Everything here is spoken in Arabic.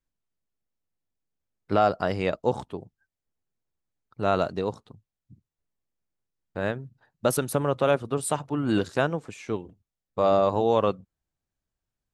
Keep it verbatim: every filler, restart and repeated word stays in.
لا لا، هي اخته. لا لا، دي اخته. فاهم. باسم سمرة طالع في دور صاحبه اللي خانه في الشغل، فهو رد.